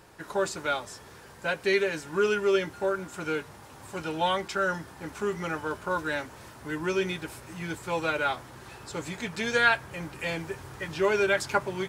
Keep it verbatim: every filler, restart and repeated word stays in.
your course evals. That data is really, really important for the for the long-term improvement of our program. We really need to, you to fill that out. So if you could do that and, and enjoy the next couple of weeks